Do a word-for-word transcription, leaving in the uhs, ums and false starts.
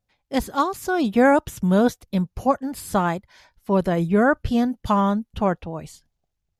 It's also Europe's most important site for the European pond tortoise.